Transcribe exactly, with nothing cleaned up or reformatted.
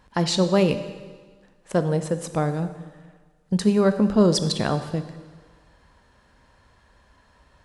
I shall wait, suddenly said Spargo, until you are composed, Mister Elphick.